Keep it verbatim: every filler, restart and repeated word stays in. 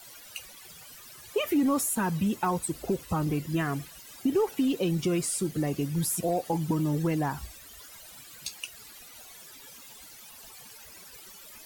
If you no sabi how to cook pounded yam, you no fit enjoy soup like egusi or ogbono wella.